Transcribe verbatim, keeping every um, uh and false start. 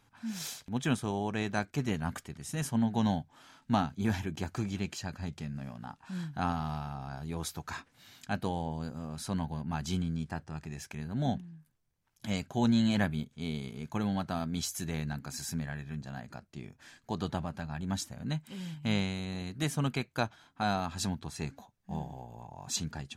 もちろんそれだけでなくてですね、その後の、まあ、いわゆる逆ギレ記者会見のような、うん、あ様子とか、あとその後、まあ、辞任に至ったわけですけれども、うんえー、後任選び、えー、これもまた密室でなんか進められるんじゃないかっていうこうドタバタがありましたよね、うんえー、でその結果橋本聖子新会長